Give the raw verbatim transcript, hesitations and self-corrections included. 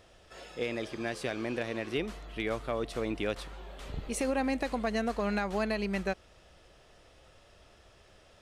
En el gimnasio Almendras Energym, Rioja ocho veintiocho. Y seguramente acompañando con una buena alimentación.